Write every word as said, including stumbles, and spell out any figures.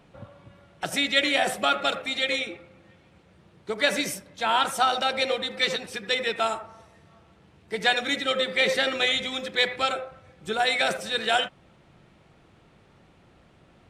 ਅਸੀਂ ਜਿਹੜੀ ਇਸ ਵਾਰ ਭਰਤੀ ਜਿਹੜੀ क्योंकि असी चार साल का अगे नोटिफिकेशन सीधा ही देता कि जनवरी च नोटिफिकेशन, मई जून च पेपर, जुलाई अगस्त च रिजल्ट।